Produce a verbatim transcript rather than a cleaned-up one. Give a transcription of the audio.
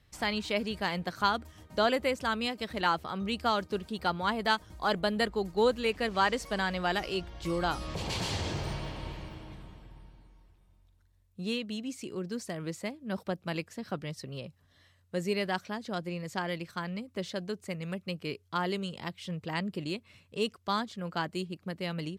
पाकिस्तानी शहरी का इंतखाब, दौलत इस्लामिया के खिलाफ अमरीका और तुर्की का मुआहिदा और बंदर को गोद लेकर वारिस बनाने वाला एक जोड़ा। ये बीबीसी उर्दू सर्विस है। नुखबत मलिक से खबरें सुनिए। वज़ीर दाखिला चौधरी निसार अली खान ने तशद्दुद से निमटने के आलमी एक्शन प्लान के लिए एक पाँच नुकाती हिकमत अमली